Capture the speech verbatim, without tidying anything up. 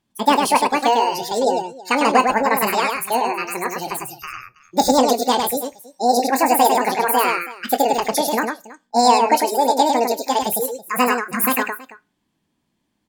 Ça a été un choix à chaque fois que j'ai failli fermer ma boîte pour revenir dans le salariat parce que, bah, tout simplement, parce que j'ai défini un objectif clair et précis. Et j'ai pris conscience de ça il y a des ans quand j'ai commencé à accepter de devenir coaché, justement. Et euh, le coach me disait, mais quel est ton objectif clair et précis dans un an, dans cinq ans?